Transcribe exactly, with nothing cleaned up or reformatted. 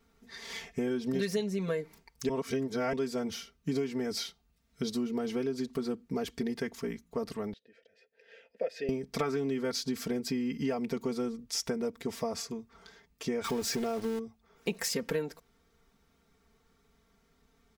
As minhas... Dois anos e meio. Já há dois anos e dois meses. As duas mais velhas e depois a mais pequenita é que foi quatro anos de diferença. Opa, sim, trazem universos diferentes e, e há muita coisa de stand-up que eu faço que é relacionado... E que se aprende.